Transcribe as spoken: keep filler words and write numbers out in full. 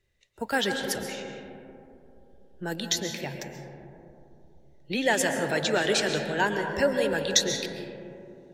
Pokażę ci coś. Magiczny kwiat. Lila zaprowadziła Rysia do polany pełnej magicznych kwiatów.